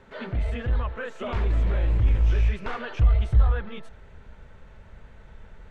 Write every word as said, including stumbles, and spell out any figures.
Nikdy si nemá predstav, my sme nič. Veci známe články stavebníc.